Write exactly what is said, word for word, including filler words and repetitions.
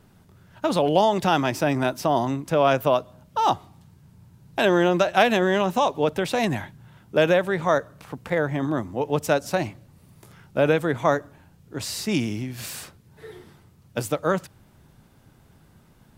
That was a long time I sang that song until I thought, oh, I never really, I never really thought what they're saying there. Let every heart prepare him room. What's that saying? Let every heart receive as the earth.